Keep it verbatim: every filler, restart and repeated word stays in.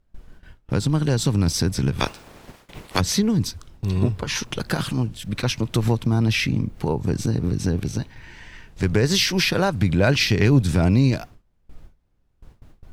ואז הוא אמר לי, עזוב, נעשה את זה לבד. עשינו את זה. הוא פשוט לקחנו, ביקשנו טובות מאנשים פה וזה וזה וזה. ובאיזשהו שלב, בגלל שאהוד ואני